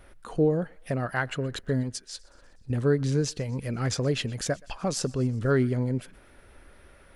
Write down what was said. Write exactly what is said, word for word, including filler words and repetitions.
core and our actual experiences, never existing in isolation except possibly in very young infants.